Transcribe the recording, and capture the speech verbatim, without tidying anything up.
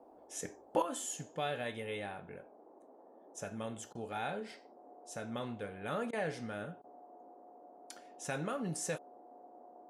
c'est pas super agréable. Ça demande du courage, ça demande de l'engagement, ça demande une certaine